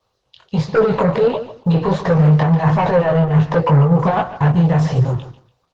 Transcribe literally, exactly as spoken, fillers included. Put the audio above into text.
Historikoki, Gipuzkoa eta Nafarreraren arteko lomuga adierazi du.